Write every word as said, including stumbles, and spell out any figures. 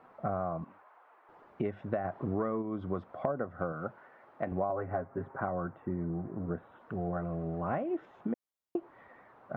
um, if that rose was part of her, and Wally has this power to restore life, maybe?